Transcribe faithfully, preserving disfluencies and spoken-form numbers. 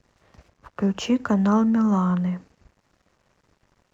включи канал миланы